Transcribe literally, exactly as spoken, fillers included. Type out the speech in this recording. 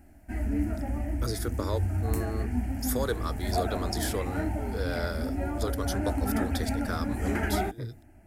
Also ich würde behaupten, vor dem Abi sollte man sich schon, äh, sollte man schon Bock auf Tontechnik haben und